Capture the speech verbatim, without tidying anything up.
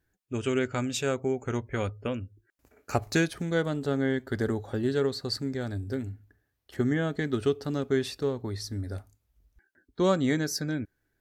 노조를 감시하고 괴롭혀왔던 갑질 총괄반장을 그대로 관리자로서 승계하는 등 교묘하게 노조 탄압을 시도하고 있습니다. 또한 이엔에스는